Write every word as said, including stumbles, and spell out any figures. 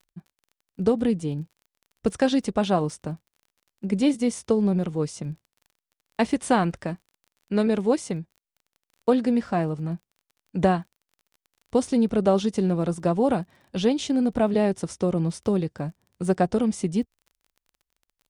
Добрый день. Подскажите, пожалуйста, где здесь стол номер восемь? Официантка. Номер восемь? Ольга Михайловна. Да. После непродолжительного разговора женщины направляются в сторону столика, за которым сидит